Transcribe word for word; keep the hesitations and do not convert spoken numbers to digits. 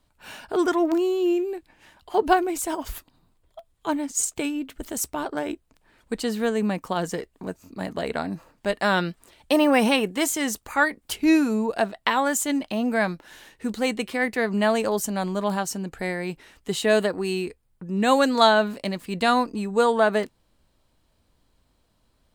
a little ween, all by myself on a stage with a spotlight, which is really my closet with my light on. But um, anyway, hey, this is part two of Allison Ingram, who played the character of Nellie Oleson on Little House on the Prairie, the show that we know and love. And if you don't, you will love it.